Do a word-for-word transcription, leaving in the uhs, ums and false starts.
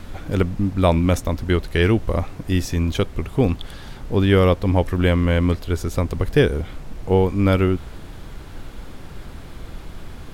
eller bland mest antibiotika i Europa i sin köttproduktion. Och det gör att de har problem med multiresistenta bakterier. Och när du